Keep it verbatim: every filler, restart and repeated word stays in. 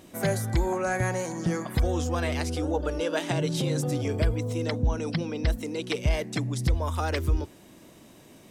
First school like an angel. I've always wanna ask you what, but never had a chance to. You're everything I wanted, woman, nothing they can add to. It's still my heart of him.